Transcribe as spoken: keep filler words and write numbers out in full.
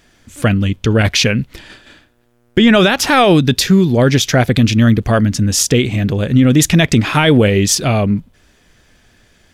friendly direction. But, you know, that's how the two largest traffic engineering departments in the state handle it. And, you know, these connecting highways, um,